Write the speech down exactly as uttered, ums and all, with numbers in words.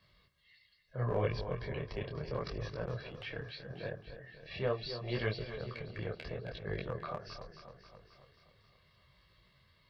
A road is populated with all these nano features, and then films, meters of film can be obtained at very low cost.